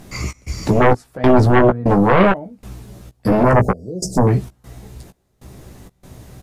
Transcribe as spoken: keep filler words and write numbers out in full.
the most famous woman in the world in medical history.